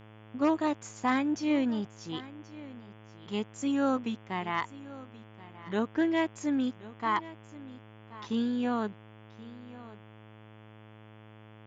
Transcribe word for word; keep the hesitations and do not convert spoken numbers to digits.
ごがつさんじゅうにち月曜日からろくがつみっか金曜日